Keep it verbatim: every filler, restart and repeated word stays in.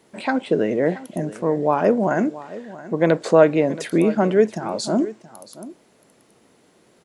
calculator, and for y one, we're going to plug in three hundred thousand.